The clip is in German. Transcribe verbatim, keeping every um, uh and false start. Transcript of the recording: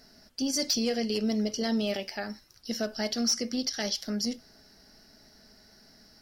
Diese Tiere leben in Mittelamerika, ihr Verbreitungsgebiet reicht vom Süd